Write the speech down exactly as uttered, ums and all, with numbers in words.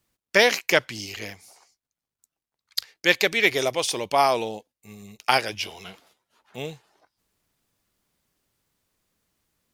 Per capire per capire che l'apostolo Paolo, mhmm, ha ragione, mh?